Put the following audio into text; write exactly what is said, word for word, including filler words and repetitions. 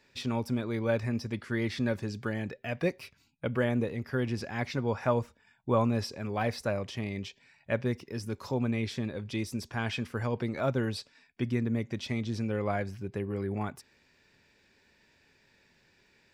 ultimately led him to the creation of his brand Epic, a brand that encourages actionable health, wellness, and lifestyle change. Epic is the culmination of Jason's passion for helping others begin to make the changes in their lives that they really want.